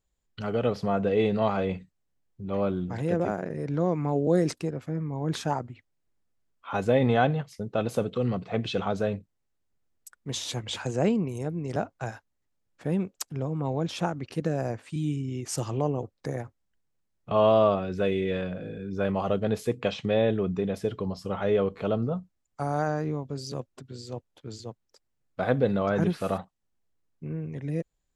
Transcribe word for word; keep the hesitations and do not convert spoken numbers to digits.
هجرب اسمع، ده ايه نوعها ايه؟ اللي هو فهي الكاتب. بقى اللي هو موال كده، فاهم؟ موال شعبي. حزين يعني؟ اصل انت لسه بتقول ما بتحبش الحزين. مش مش حزيني يا ابني، لأ. فاهم؟ اللي هو موال شعبي كده، فيه صهللة وبتاع. اه، زي زي مهرجان السكة شمال والدنيا سيركو مسرحية والكلام ده. ايوه بالظبط بالظبط بالظبط. بحب النوعية دي عارف؟ بصراحة. مم، اللي هي